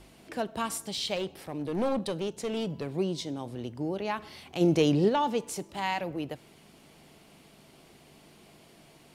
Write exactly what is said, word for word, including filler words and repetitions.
Pasta shape from the north of Italy, the region of Liguria, and they love it to pair with a